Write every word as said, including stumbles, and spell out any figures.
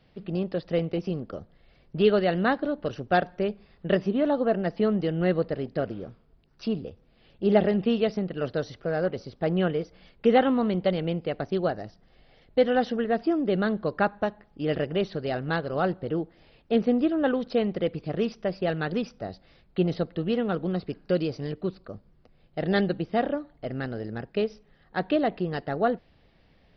mil quinientos treinta y cinco. Diego de Almagro, por su parte, recibió la gobernación de un nuevo territorio, Chile, y las rencillas entre los dos exploradores españoles quedaron momentáneamente apaciguadas. Pero la sublevación de Manco Cápac y el regreso de Almagro al Perú encendieron la lucha entre pizarristas y almagristas, quienes obtuvieron algunas victorias en el Cuzco. Hernando Pizarro, hermano del marqués, aquel a quien Atahualpa